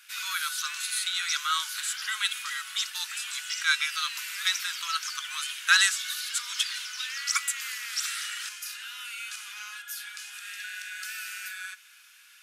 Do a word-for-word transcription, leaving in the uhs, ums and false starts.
Ya está un sencillo llamado Scream It for Your People, que significa grítalo por tu gente en todas las plataformas digitales. Escuchen.